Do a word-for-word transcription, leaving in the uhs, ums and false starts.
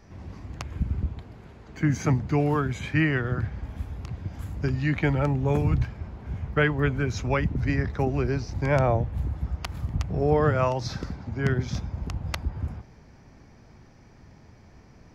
to some doors here that you can unload right where this white vehicle is now, or else there's